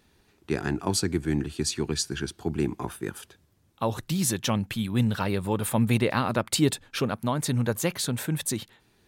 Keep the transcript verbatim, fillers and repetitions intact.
der ein außergewöhnliches juristisches Problem aufwirft. Auch diese John P. Wynne-Reihe wurde vom W D R adaptiert, schon ab neunzehnhundertsechsundfünfzig.